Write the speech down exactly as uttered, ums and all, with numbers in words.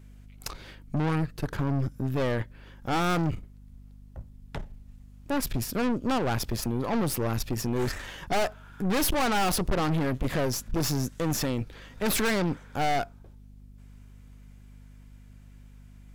More to come there. Um, last piece, or not last piece of news, almost the last piece of news. Uh, this one I also put on here because this is insane. Instagram, uh,